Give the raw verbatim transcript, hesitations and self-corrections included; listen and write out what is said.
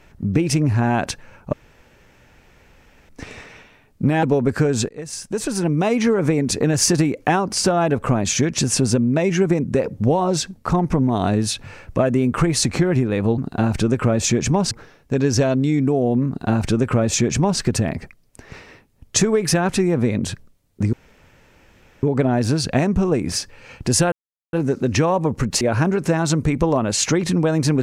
beating heart. Now, because it's, this was a major event in a city outside of Christchurch. This was a major event that was compromised by the increased security level after the Christchurch mosque. That is our new norm after the Christchurch mosque attack. Two weeks after the event, the organisers and police decided that the job of protecting one hundred thousand people on a street in Wellington was